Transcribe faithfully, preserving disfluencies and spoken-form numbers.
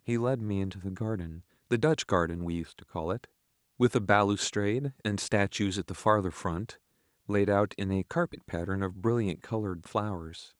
He led me into the garden, the Dutch garden we used to call it, with a balustrade and statues at the farther front, laid out in a carpet pattern of brilliant colored flowers.